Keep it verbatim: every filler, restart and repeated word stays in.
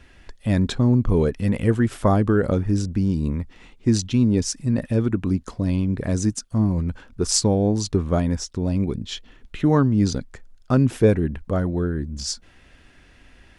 and tone poet in every fiber of his being, his genius inevitably claimed as its own the soul's divinest language, pure music, unfettered by words.